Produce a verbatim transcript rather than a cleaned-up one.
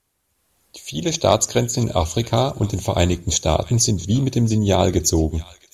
Viele Staatsgrenzen in Afrika und den Vereinigten Staaten sind wie mit dem Lineal gezogen.